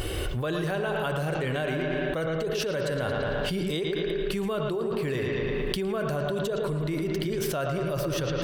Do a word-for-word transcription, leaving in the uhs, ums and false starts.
वल्ह्याला आधार देणारी प्रत्यक्ष रचना ही एक किंवा दोन खिळे किंवा धातूच्या खुंटी इतकी साधी असू शकते.